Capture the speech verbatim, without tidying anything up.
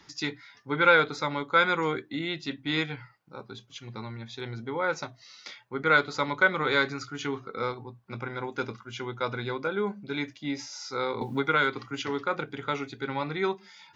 Выбираю эту самую камеру и теперь, да, то есть почему-то она у меня все время сбивается. Выбираю эту самую камеру и один из ключевых, вот, например, вот этот ключевой кадр я удалю, Delete Keys. Выбираю этот ключевой кадр, перехожу теперь в Unreal,